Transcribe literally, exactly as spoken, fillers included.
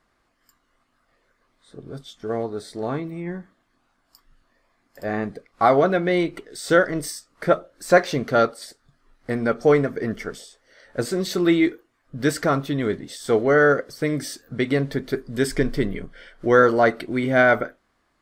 So let's draw this line here. And I want to make certain cut, section cuts in the point of interest. Essentially discontinuities. So where things begin to t discontinue. Where like we have